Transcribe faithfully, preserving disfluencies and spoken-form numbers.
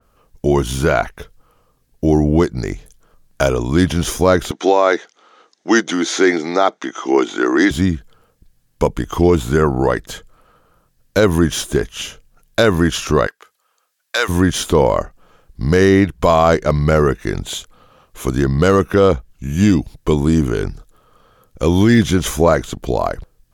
or Zach, or Whitney. At Allegiance Flag Supply, we do things not because they're easy, but because they're right. Every stitch, every stripe, every star, made by Americans, for the America you believe in. Allegiance Flag Supply.